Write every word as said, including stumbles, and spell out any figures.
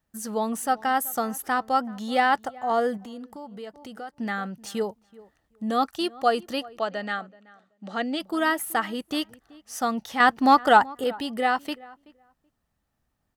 राजवंशका संस्थापक गियाथ अल दिनको व्यक्तिगत नाम थियो, न कि पैतृक पदनाम, भन्ने कुरा साहित्यिक, सङ्ख्यात्मक र एपिग्राफिक